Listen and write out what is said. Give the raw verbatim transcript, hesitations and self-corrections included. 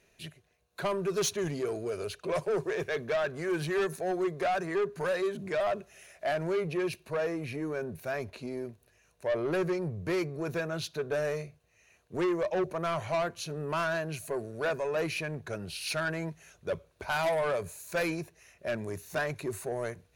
come to the studio with us. Glory to God. You was here before we got here. Praise God. And we just praise you and thank you for living big within us today. We will open our hearts and minds for revelation concerning the power of faith, and we thank you for it.